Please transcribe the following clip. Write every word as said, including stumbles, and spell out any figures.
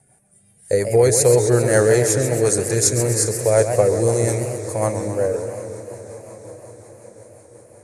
A voiceover narration was additionally supplied by William Conrad.